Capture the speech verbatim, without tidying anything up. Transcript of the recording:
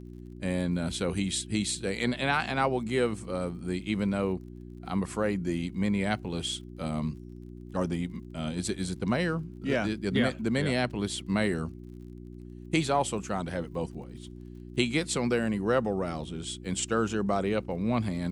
And uh, so he's he's and, and I and I will give uh, the even though I'm afraid the Minneapolis um, or the uh, is it is it the mayor? Yeah, the, the, yeah. the Minneapolis yeah. mayor. He's also trying to have it both ways. He gets on there and he rebel rouses and stirs everybody up on one hand,